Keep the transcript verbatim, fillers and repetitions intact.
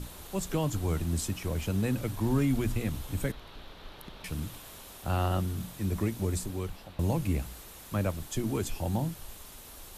what's God's word in this situation, and then agree with him. In fact, um, in the Greek word is the word homologia, made up of two words, homo